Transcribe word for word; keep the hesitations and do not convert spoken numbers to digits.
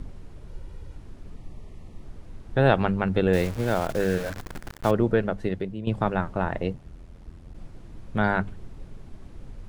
ก็แบบมันมันไปเลยที่แบบว่าเออเขาดูเป็นแบบศิลปินที่มีความหลากหลายมาก